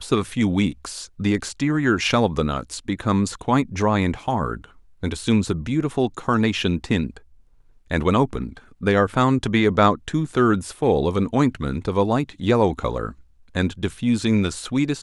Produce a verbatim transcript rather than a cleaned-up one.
lapse of a few weeks, the exterior shell of the nuts becomes quite dry and hard and assumes a beautiful carnation tint, and when opened, they are found to be about two-thirds full of an ointment of a light yellow color and diffusing the sweetest